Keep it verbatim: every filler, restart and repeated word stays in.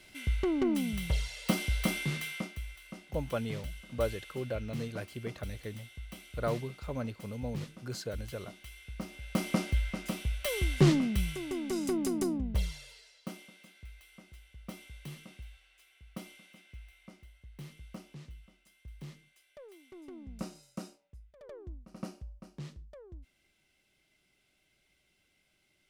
कम्पानियाव बाजेटखौ दाननानै लाखिबाय थानायखायनो रावबो खामानिखौनो मावनो गोसोआनो जाला।